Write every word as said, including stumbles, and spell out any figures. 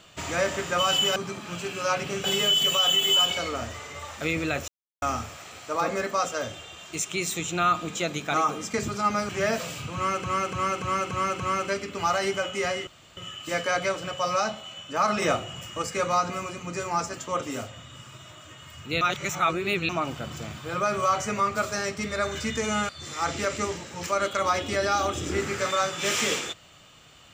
गए, फिर दवा की दूसरी दुधारी के लिए, उसके बाद अभी भी इलाज चल रहा है। अभी भी इलाज? हाँ, दवाई मेरे पास है। इसकी सूचना उच्च अधिकारी? हाँ, इसकी सूचना मैं दी है। उन्होंने उन्होंने उन्होंने उन्होंने उन्होंने उन्होंने कहा कि तुम्हारा ये गलती है, क्या क्या क्या उसने पलड़ा झाड़ लिया, उसके बाद में मुझे मुझे वहाँ से छोड़ दिया। भी मांग करते हैं, रेलवे विभाग से मांग करते हैं कि मेरा उचित आरपीएफ के ऊपर कार्रवाई किया जाए और सीसीटीवी कैमरा देख के